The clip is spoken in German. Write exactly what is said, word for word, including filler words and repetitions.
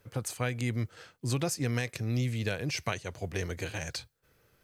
Platz freigeben, sodass Ihr Mac nie wieder in Speicherprobleme gerät.